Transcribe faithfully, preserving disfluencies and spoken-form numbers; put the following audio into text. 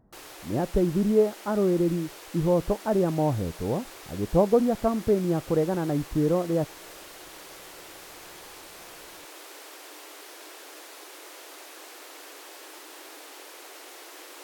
Nĩateithirie arũĩrĩri ihoto arĩa mohetwo, agĩtongoria kampeni ya kũregana na ituĩro rĩa